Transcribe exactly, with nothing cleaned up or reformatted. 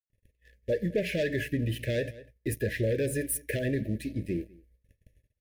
Bei Überschallgeschwindigkeit ist der Schleudersitz keine gute Idee.